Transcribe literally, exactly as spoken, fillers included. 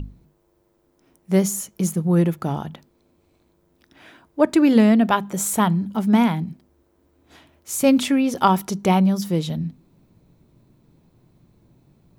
This is the word of God. What do we learn about the Son of Man? Centuries after Daniel's vision,